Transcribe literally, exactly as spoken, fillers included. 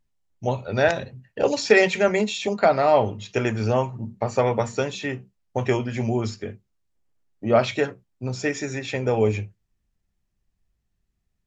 Né? Eu não sei, antigamente tinha um canal de televisão que passava bastante conteúdo de música. E eu acho que, não sei se existe ainda hoje.